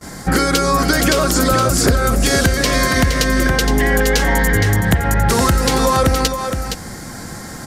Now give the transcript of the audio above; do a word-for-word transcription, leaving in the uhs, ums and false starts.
Kırıldı gözler sevgili.